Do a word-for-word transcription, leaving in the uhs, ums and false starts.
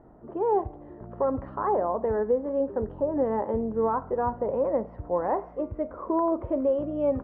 gift from Kyle. They were visiting from Canada and dropped it off at Anna's for us. It's a cool Canadian